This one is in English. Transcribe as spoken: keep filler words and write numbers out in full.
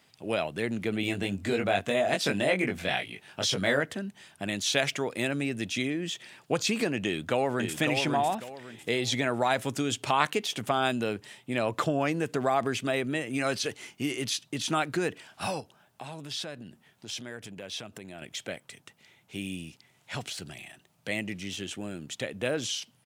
Well, there isn't going to be anything good about that. That's a negative value. A Samaritan, an ancestral enemy of the Jews, what's he going to do? Go over and Dude, finish him off? Is he going to rifle through his pockets to find the, you know, coin that the robbers may have missed? You know, it's it's it's not good. Oh, all of a sudden, the Samaritan does something unexpected. He helps the man, bandages his wounds, does